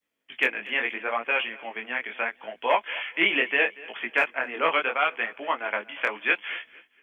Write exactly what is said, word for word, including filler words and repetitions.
canadien avec les avantages et inconvénients que ça comporte. Et il était, pour ces quatre années-là, redevable d'impôts en Arabie saoudite.